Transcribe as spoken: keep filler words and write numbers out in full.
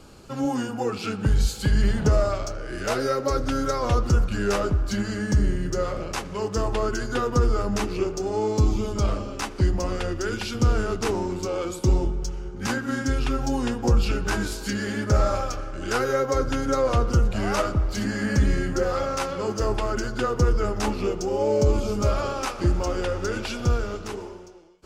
И больше без тебя я, я потерял отрывки от тебя. Но говорить об этом уже поздно. Ты моя вечная доза, стоп. Не переживу и больше без тебя я, я потерял отрывки от тебя. Но говорить об этом уже поздно. Ты моя вечная